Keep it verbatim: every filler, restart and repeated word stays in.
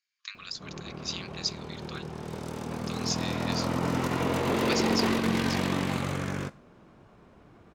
tengo la suerte de que siempre ha sido virtual. Entonces, pues eso.